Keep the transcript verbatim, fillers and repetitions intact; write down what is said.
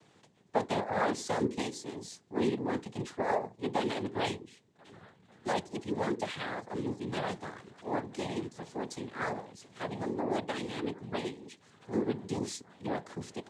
but there are some cases where you want to control the daily range. Like if you want to have a movie marathon or a game for fourteen hours, having a more dynamic range will reduce your acoustic